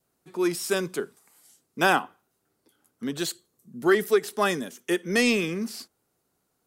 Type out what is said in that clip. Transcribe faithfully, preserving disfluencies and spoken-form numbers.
centered. Now, let me just briefly explain this. It means